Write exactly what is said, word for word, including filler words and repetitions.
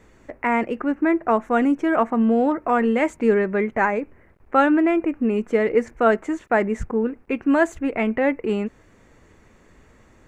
and equipment or furniture of a more or less durable type, permanent in nature, is purchased by the school, it must be entered in